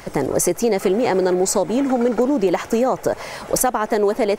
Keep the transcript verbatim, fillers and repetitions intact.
وستين بالمئة من المصابين هم من جنود الاحتياط، وسبعة وثلاثين